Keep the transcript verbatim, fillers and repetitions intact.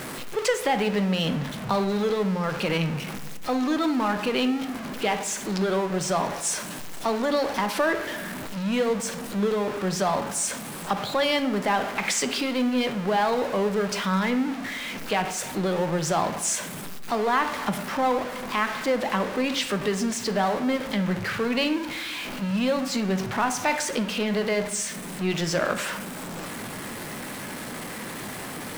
What does that even mean? A little marketing. A little marketing gets little results. A little effort yields little results. A plan without executing it well over time gets little results. A lack of proactive outreach for business development and recruiting yields you with prospects and candidates you deserve.